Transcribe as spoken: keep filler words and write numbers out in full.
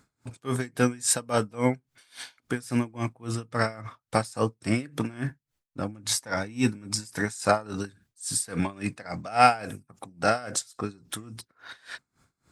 Aproveitando esse sabadão, pensando em alguma coisa para passar o tempo, né? Dar uma distraída, uma desestressada dessa semana aí, trabalho, faculdade, essas coisas tudo.